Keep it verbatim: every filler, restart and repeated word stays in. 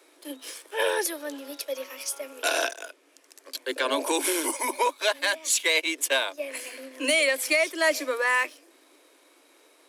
Zo van die, weet je, bij die rare stem. Uh, ik kan ook horen en scheten. Nee, dat scheitenlijstje maar weg.